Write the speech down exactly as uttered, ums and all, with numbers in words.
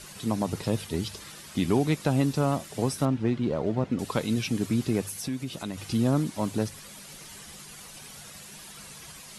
nochmal bekräftigt. Die Logik dahinter, Russland will die eroberten ukrainischen Gebiete jetzt zügig annektieren und lässt